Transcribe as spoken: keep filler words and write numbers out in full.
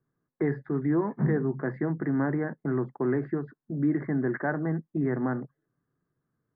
Estudió educación primaria en los colegios Virgen del Carmen y Hnos.